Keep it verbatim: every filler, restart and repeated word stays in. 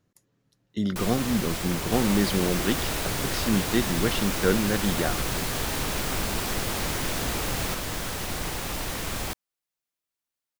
Il grandit dans une grande maison en briques à proximité du Washington Navy Yard.